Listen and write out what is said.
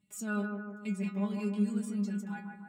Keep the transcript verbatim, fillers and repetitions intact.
So, example, like you listening to this podcast,